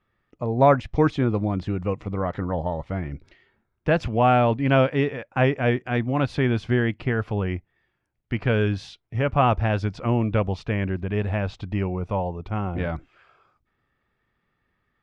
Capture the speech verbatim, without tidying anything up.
a large portion of the ones who would vote for the Rock and Roll Hall of Fame. That's wild. You know, it, I, I, I want to say this very carefully because hip-hop has its own double standard that it has to deal with all the time. Yeah.